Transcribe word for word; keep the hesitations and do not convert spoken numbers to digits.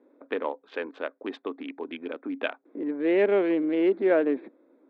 però senza questo tipo di gratuità. Il vero rimedio alle